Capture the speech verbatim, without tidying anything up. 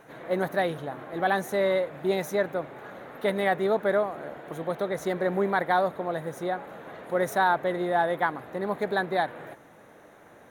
en nuestra isla. El balance, bien es cierto que es negativo, pero por supuesto que siempre muy marcados, como les decía, por esa pérdida de camas. Tenemos que plantear